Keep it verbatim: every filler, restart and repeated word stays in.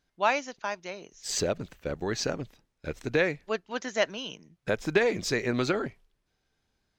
Why is it five days? seventh, February seventh. That's the day. What What does that mean? That's the day in, in Missouri.